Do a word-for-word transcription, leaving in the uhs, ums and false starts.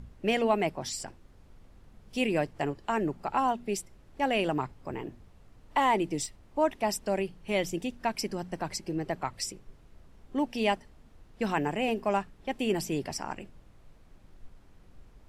Melua Mekossa. Kirjoittanut Annukka Ahlqvist ja Leila Makkonen. Äänitys Podcastori Helsinki kaksituhattakaksikymmentäkaksi. Lukijat Johanna Reenkola ja Tiina Siikasaari.